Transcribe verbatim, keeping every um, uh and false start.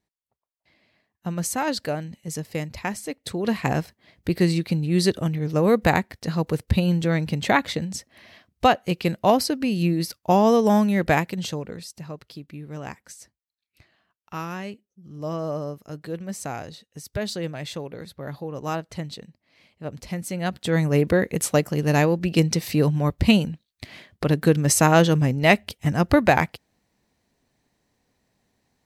A massage gun is a fantastic tool to have because you can use it on your lower back to help with pain during contractions, but it can also be used all along your back and shoulders to help keep you relaxed. I love a good massage, especially in my shoulders where I hold a lot of tension. If I'm tensing up during labor, it's likely that I will begin to feel more pain, but a good massage on my neck and upper back